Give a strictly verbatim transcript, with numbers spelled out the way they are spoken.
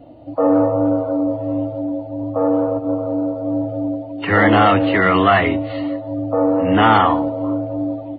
Turn out your lights now.